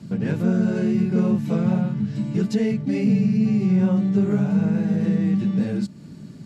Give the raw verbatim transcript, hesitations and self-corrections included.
Whenever you go far, you'll take me on the ride, and there's